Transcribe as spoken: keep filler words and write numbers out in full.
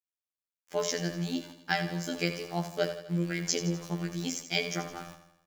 Fortunately, I'm also getting offered romantic comedies and drama.